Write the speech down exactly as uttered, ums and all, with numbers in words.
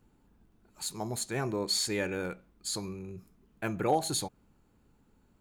alltså man måste ändå se det som en bra säsong.